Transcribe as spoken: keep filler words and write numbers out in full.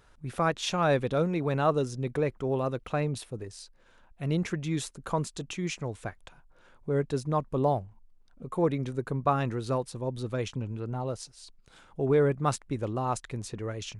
We fight shy of it only when others neglect all other claims for this, and introduce the constitutional factor, where it does not belong, according to the combined results of observation and analysis, or where it must be the last consideration.